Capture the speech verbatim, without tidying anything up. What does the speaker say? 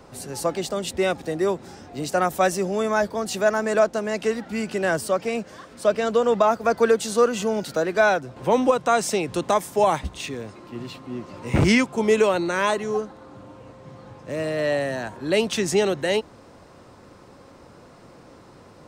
É só questão de tempo, entendeu? A gente tá na fase ruim, mas quando estiver na melhor também é aquele pique, né? Só quem, só quem andou no barco vai colher o tesouro junto, tá ligado? Vamos botar assim, tu tá forte. Aqueles piques. Rico, milionário, é, lentezinha no dente.